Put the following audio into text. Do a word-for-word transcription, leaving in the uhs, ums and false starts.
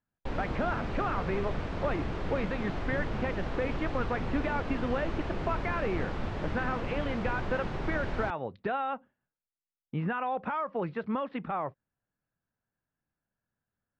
Like, come on, come on, people. What, you, what, you think your spirit can catch a spaceship when it's like two galaxies away? Get the fuck out of here. That's not how Alien God set up spirit travel. Duh. He's not all powerful. He's just mostly powerful.